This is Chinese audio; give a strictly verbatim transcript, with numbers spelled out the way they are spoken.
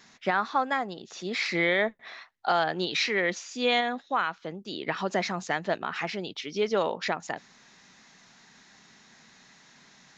然后那你其实，呃，你是先画粉底，然后再上散粉吗？还是你直接就上散粉？